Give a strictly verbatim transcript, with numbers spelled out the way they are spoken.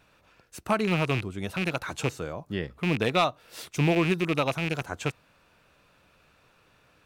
스파링을 하던 도중에 상대가 다쳤어요. 예. 그러면 내가 주먹을 휘두르다가 상대가 다쳤